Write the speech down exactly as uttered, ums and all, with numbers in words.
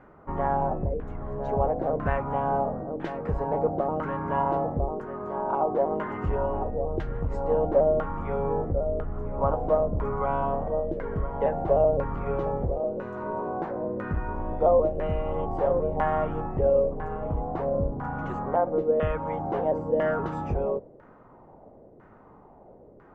now. She wanna come back now, cause a nigga ballin' now. I wanted you, still love you. You wanna fuck around, then fuck you. Go ahead and tell me how you do. Just remember everything I said was true.